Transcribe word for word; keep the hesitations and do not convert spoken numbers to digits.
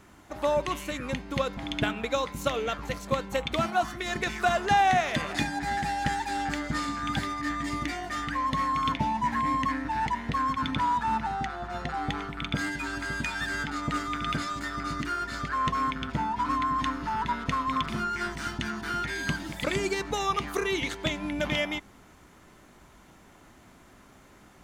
Vogel singen tut, dann mir Gott soll ab sich kurz tun, was mir gefällt. Free geboren und free, ich bin wie mir.